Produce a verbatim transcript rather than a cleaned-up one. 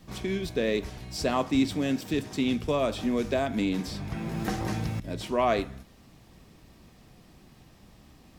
Tuesday, southeast winds fifteen plus. You know what that means? That's right.